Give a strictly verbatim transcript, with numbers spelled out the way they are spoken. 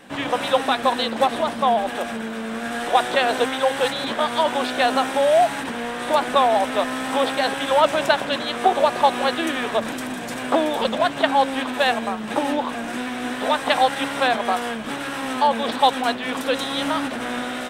Milon pas accordé, trois soixante. Droite quinze, Milon tenir, en gauche quinze à fond. soixante, gauche quinze, Milon un peu tard tenir, pour droite trente moins dur. Pour droite quarante dur ferme, pour droite quarante dur ferme. En gauche trente moins dur tenir.